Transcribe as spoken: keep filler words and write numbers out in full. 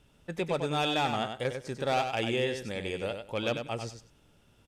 രണ്ടായിരത്തി പതിനാലിലാണ് S Chithra I A S നേടിയത്. കൊല്ലം